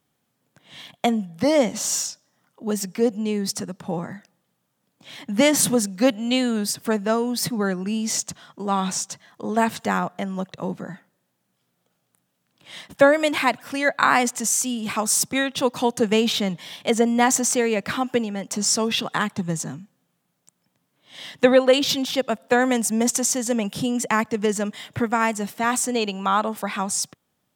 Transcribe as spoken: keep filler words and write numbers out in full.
And this was good news to the poor. This was good news for those who were least, lost, left out, and looked over. Thurman had clear eyes to see how spiritual cultivation is a necessary accompaniment to social activism. The relationship of Thurman's mysticism and King's activism provides a fascinating model for how